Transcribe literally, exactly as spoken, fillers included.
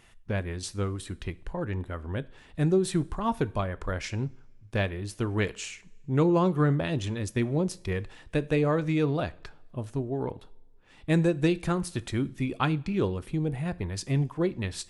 that is, those who take part in government, and those who profit by oppression, that is, the rich, no longer imagine, as they once did, that they are the elect of the world, and that they constitute the ideal of human happiness and greatness